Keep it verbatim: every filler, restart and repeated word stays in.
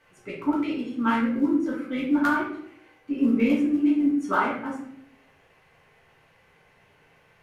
Jetzt bekunde ich meine Unzufriedenheit, die im Wesentlichen zwei Aspekte